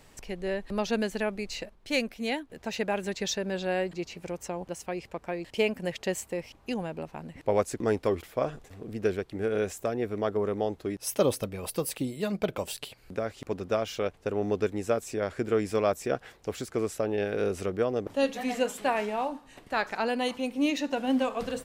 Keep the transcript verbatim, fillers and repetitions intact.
Kiedy możemy zrobić pięknie, to się bardzo cieszymy, że dzieci wrócą do swoich pokoi pięknych, czystych i umeblowanych. Pałacyk Majątowstwa, widać w jakim stanie, wymagał remontu. Starosta białostocki Jan Perkowski. Dachy, poddasze, termomodernizacja, hydroizolacja, to wszystko zostanie zrobione. Te drzwi zostają, tak, ale najpiękniejsze to będą od